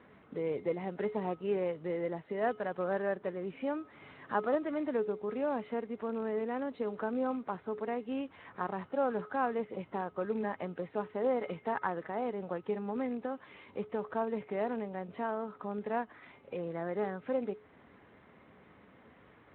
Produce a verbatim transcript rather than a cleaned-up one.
de, de las empresas aquí de, de, de la ciudad para poder ver televisión. Aparentemente lo que ocurrió ayer tipo nueve de la noche, un camión pasó por aquí, arrastró los cables, esta columna empezó a ceder, está al caer en cualquier momento, estos cables quedaron enganchados contra eh, la vereda de enfrente.